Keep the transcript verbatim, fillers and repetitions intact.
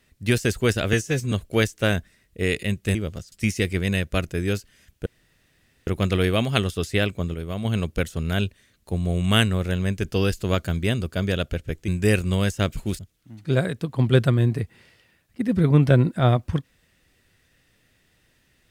Dios es juez. A veces nos cuesta eh, entender la justicia que viene de parte de Dios, pero, pero cuando lo llevamos a lo social, cuando lo llevamos en lo personal, como humano, realmente todo esto va cambiando, cambia la perspectiva, entender, no es justo. Claro, esto completamente. Aquí te preguntan, uh, ¿por